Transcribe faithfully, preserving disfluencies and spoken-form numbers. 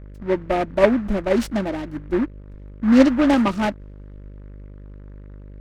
ಒಬ್ಬ ಬೌದ್ಧ ವೈಷ್ಣವರಾಗಿದ್ದು ನಿರ್ಗುಣ ಮಹಾ